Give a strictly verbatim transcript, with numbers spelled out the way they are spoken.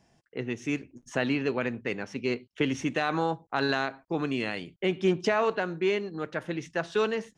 es decir, salir de cuarentena. Así que felicitamos a la comunidad ahí. En Quinchao también nuestras felicitaciones